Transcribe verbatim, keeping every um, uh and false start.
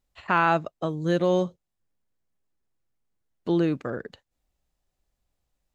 have a little bluebird.